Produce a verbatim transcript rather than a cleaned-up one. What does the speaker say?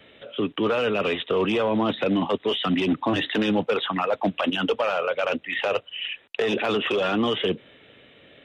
La estructura de la registraduría vamos a estar nosotros también con este mismo personal acompañando para garantizar el, a los ciudadanos eh,